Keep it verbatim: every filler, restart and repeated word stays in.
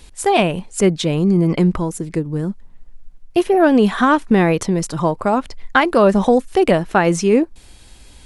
"Say," said Jane in an impulse of goodwill, "if you're only half married to Mister Holcroft, I'd go with a whole figure if I was you."